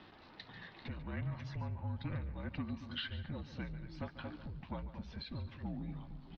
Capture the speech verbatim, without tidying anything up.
Der Weihnachtsmann holte ein weiteres Geschenk aus seinem Sack und wandte sich an Florian.